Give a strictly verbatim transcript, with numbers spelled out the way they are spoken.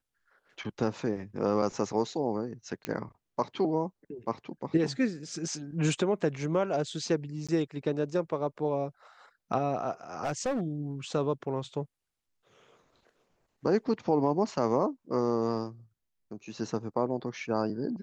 Tout à fait. Euh, bah, ça se ressent, oui, c'est clair. Partout, hein. Partout, Et est-ce partout. que c'est- c'est- justement tu as du mal à sociabiliser avec les Canadiens par rapport à, à, à- à ça ou ça va pour l'instant? Bah écoute, pour le moment, ça va. Euh, comme tu sais, ça fait pas longtemps que je suis arrivé.